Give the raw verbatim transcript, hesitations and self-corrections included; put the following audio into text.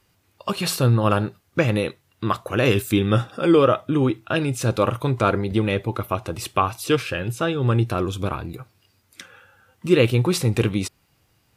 Ho chiesto a Nolan, bene, ma qual è il film? Allora lui ha iniziato a raccontarmi di un'epoca fatta di spazio, scienza e umanità allo sbaraglio. Direi che in questa intervista